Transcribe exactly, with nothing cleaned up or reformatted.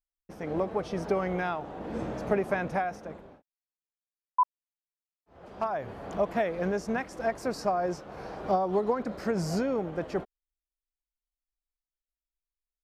Look what she's doing now. It's pretty fantastic. Hi. Okay, in this next exercise, uh, we're going to presume that you're